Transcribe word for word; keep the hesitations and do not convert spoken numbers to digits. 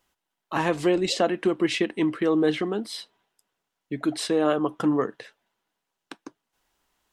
I have really started to appreciate imperial measurements. You could say I am a convert.